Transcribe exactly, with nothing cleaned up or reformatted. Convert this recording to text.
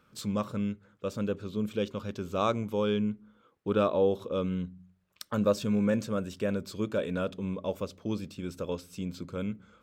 zu machen, was man der Person vielleicht noch hätte sagen wollen oder auch ähm, an was für Momente man sich gerne zurückerinnert, um auch was Positives daraus ziehen zu können.